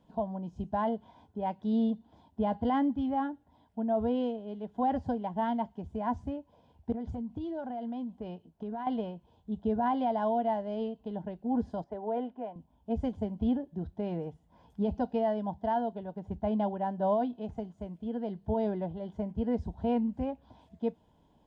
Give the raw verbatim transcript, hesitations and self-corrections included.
municipal de aquí, de Atlántida. Uno ve el esfuerzo y las ganas que se hace, pero el sentido realmente que vale y que vale a la hora de que los recursos se vuelquen es el sentir de ustedes. Y esto queda demostrado que lo que se está inaugurando hoy es el sentir del pueblo, es el sentir de su gente, que